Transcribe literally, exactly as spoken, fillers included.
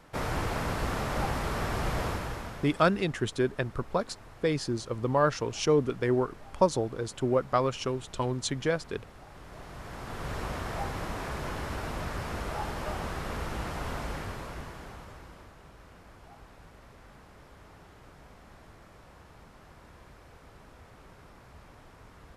The uninterested and perplexed faces of the marshals showed that they were puzzled as to what Balashöv's tone suggested.